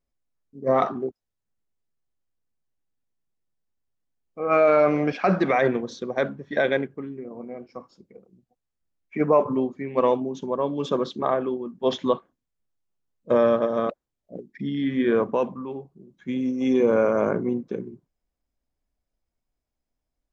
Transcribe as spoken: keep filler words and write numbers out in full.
يعني آه، مش حد بعينه، بس بحب في اغاني كل اغنيه لشخص كده. في بابلو، في مروان موسى. مروان موسى بسمع له البوصله. آه في بابلو، في آه مين تاني؟